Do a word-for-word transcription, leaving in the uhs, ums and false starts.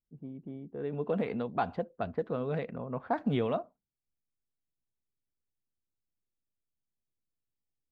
thì thì tới đây mối quan hệ nó bản chất bản chất của mối quan hệ nó nó khác nhiều lắm.